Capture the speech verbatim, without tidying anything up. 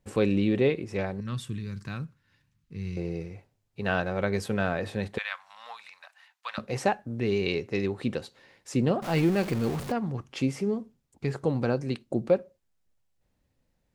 fue libre y se ganó su libertad. Eh, y nada, la verdad que es una, es una historia muy linda. Bueno, esa de, de dibujitos. Si no, hay una que me gusta muchísimo, que es con Bradley Cooper.